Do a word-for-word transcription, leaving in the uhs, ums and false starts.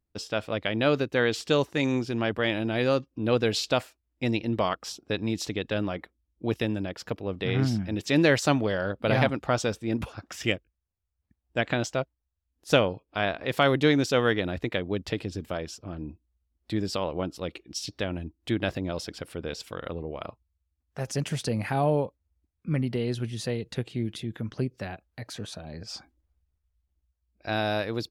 the stuff. Like I know that there is still things in my brain, and I know there's stuff in the inbox that needs to get done like within the next couple of days, mm. and it's in there somewhere, but yeah. I haven't processed the inbox yet. That kind of stuff. So uh, if I were doing this over again, I think I would take his advice on do this all at once, like sit down and do nothing else except for this for a little while. That's interesting. How many days would you say it took you to complete that exercise? Uh, it was